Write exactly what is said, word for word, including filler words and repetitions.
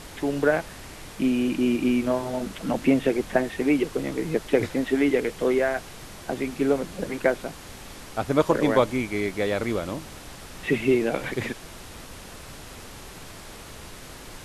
chumbra y, y, y no, no piensa que está en Sevilla, coño, que dice, hostia, que estoy en Sevilla, que estoy a, a cien kilómetros de mi casa. Hace mejor Pero tiempo bueno. aquí que, que allá arriba, ¿no? Sí, sí, la verdad que